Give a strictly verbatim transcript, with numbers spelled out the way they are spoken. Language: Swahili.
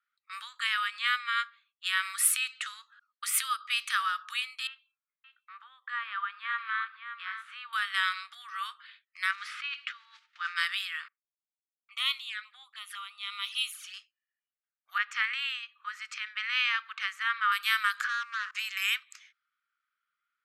mbuga ya wanyama ya msitu usiopita wa Bwindi, mbuga ya wanyama ya ziwa la Mburo na msitu wa Mabira. Ndani ya mbuga za wanyama hizi, watalii huzitembelea kutazama wanyama kama vile